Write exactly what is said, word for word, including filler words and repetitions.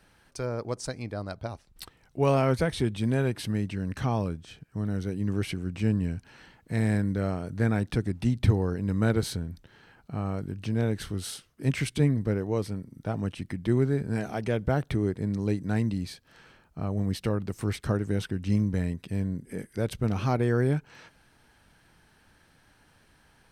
Uh, what sent you down that path? Well, I was actually a genetics major in college when I was at University of Virginia, and uh, then I took a detour into medicine. Uh, the genetics was interesting, but it wasn't that much you could do with it. And I got back to it in the late nineties uh, when we started the first cardiovascular gene bank, and it, that's been a hot area.